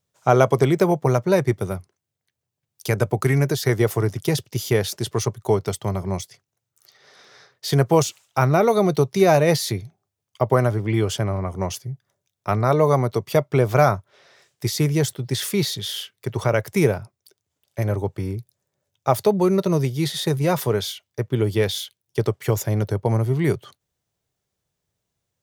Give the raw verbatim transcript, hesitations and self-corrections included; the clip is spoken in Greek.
αλλά αποτελείται από πολλαπλά επίπεδα και ανταποκρίνεται σε διαφορετικές πτυχές της προσωπικότητας του αναγνώστη. Συνεπώς, ανάλογα με το τι αρέσει από ένα βιβλίο σε έναν αναγνώστη, ανάλογα με το ποια πλευρά της ίδιας του της φύσης και του χαρακτήρα ενεργοποιεί, αυτό μπορεί να τον οδηγήσει σε διάφορες επιλογές για το ποιο θα είναι το επόμενο βιβλίο του.